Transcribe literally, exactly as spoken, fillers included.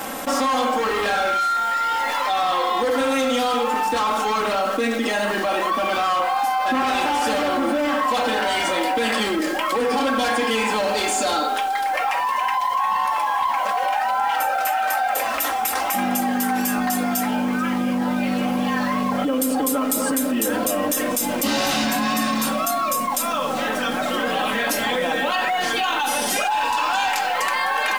Song for you guys. Uh, we're Million Young from South Florida. Thanks again, everybody, for coming out and being so fucking amazing. Thank you. We're coming back to Gainesville ASAP. Yo, let's go back to Cynthia.